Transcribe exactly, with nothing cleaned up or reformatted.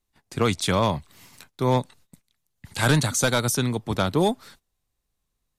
들어있죠. 또 다른 작사가가 쓰는 것보다도